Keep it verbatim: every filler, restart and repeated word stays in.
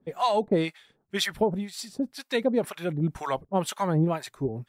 Åh, oh, okay. Hvis vi prøver, fordi så, så dækker vi ham for det der lille pull-up, og så kommer han hele vejen til kurven.